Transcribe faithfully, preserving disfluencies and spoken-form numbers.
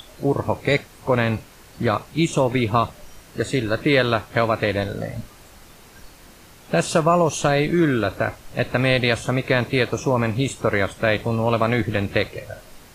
Urho Kekkonen ja Iso Viha, ja sillä tiellä he ovat edelleen. Tässä valossa ei yllätä, että mediassa mikään tieto Suomen historiasta ei tunnu olevan yhdentekevä.